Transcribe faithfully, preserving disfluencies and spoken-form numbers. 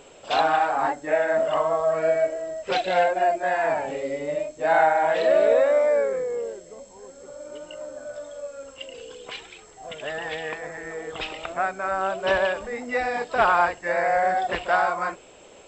Nana, niñeta, que estaban